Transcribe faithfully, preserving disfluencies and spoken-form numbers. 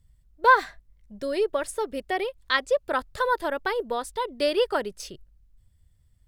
ବାଃ! ଦୁଇ ବର୍ଷ ଭିତରେ ଆଜି ପ୍ରଥମ ଥର ପାଇଁ ବସ୍‌ଟା ଡେରି କରିଛି!